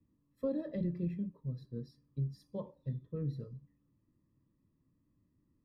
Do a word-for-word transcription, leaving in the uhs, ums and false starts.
Further education courses in sport and tourism.